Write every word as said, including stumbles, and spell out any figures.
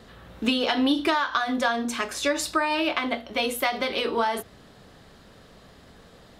the Amika Undone Texture Spray, and they said that it was